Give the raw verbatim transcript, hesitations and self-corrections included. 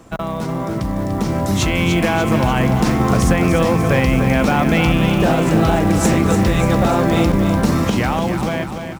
She doesn't like a single thing about me. Doesn't like a single thing about me. She always wears